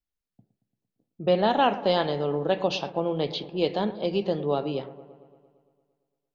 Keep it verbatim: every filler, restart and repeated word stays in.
Belar artean edo lurreko sakonune txikietan egiten du habia.